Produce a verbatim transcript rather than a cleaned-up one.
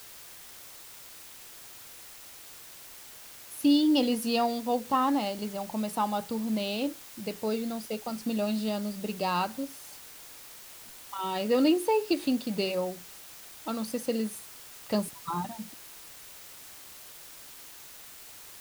Sim, eles iam voltar, né? Eles iam começar uma turnê depois de não sei quantos milhões de anos brigados. Mas eu nem sei que fim que deu. Eu não sei se eles cancelaram.